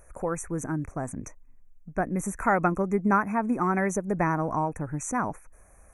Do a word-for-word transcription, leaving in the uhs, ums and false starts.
course was unpleasant. But Missus Carbuncle did not have the honors of the battle all to herself.